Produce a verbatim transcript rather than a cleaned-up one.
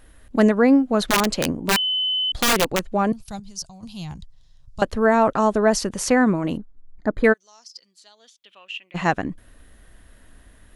When the ring was wanting, Lot plied it with one from his own hand, but throughout all the rest of the ceremony appeared lost in zealous devotion to heaven.